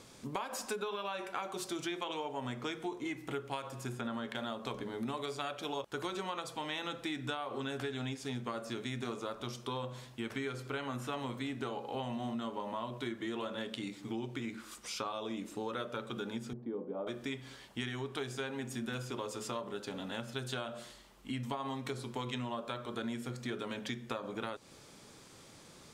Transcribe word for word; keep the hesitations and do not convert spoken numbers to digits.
Bacite dole like ako ste uživali u ovome klipu i pretplatite se na moj kanal, to bi mi mnogo značilo. Također moram spomenuti da u nedjelju nisam izbacio video zato što je bio spreman samo video o mom novom autu i bilo je nekih glupih šali i fora, tako da nisam htio objaviti jer je u toj sedmici desila se saobraćajna nesreća i dva momka su poginula, tako da nisam htio da me čitav grad